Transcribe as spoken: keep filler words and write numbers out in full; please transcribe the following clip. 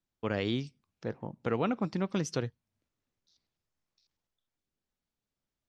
por ahí, pero, pero bueno, continúo con la historia.